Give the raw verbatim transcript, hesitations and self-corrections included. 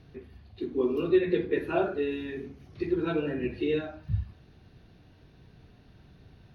que cuando uno tiene que empezar, eh, tiene que empezar con una energía